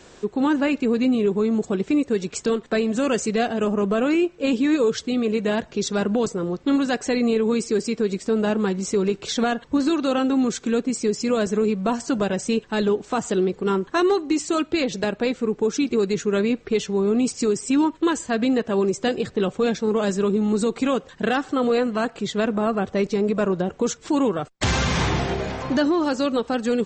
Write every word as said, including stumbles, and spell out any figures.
حکومت و اتحادیه نیروهای مخالفین تاجیکستان به امضا رسیده راه را برای احیای آشتی ملی در کشور باز نمود. امروز اکثر نیروهای سیاسی تاجیکستان در مجلس عالی کشور حضور دارند و مشکلات سیاسی را از راه بحث و بررسی حل و فصل میکنند. اما بیست سال پیش در پی فروپاشی اتحادیه شوروی پیشوایان سیاسی و مذهبی نتوانستند اختلافاتشان را از راه مذاکرات رفع نمایند و کشور به ورطه جنگ برادرکش فرو رفت. ده ها هزار نفر جان